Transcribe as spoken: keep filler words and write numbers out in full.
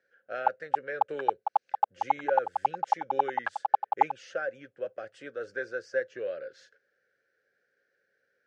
Atendimento dia vinte e dois em Charito, a partir das dezessete horas.